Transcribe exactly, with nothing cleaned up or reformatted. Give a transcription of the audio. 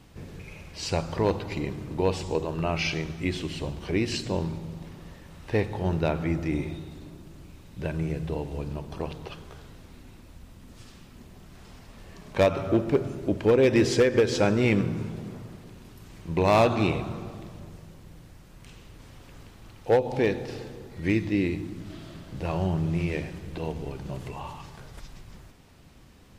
sa krotkim Gospodom našim Isusom Hristom, tek onda vidi da nije dovoljno krotak. Kad uporedi sebe sa njim blagim, opet vidi da on nije dovoljno blag.